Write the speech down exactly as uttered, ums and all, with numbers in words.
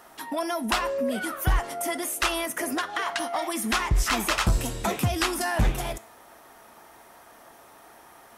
Wanna rock me, flock to the stands, cause my op always watch. I say, okay, okay, loser.